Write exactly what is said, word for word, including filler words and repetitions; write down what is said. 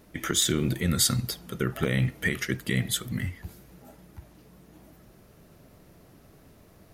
Presumed innocent, but they're playing Patriot games with me.